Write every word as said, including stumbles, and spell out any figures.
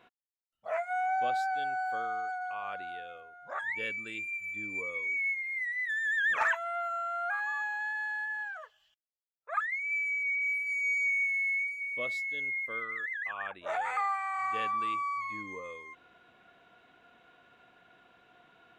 Bustin' Fur Audio, Deadly Duo. Bustin' Fur Audio, Deadly Duo.